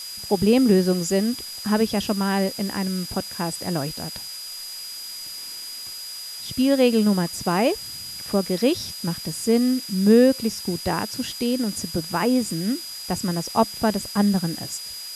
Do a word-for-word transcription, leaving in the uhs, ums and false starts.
Problemlösung sind, habe ich ja schon mal in einem Podcast erläutert. Spielregel Nummer zwei. Vor Gericht macht es Sinn, möglichst gut dazustehen und zu beweisen, dass man das Opfer des anderen ist.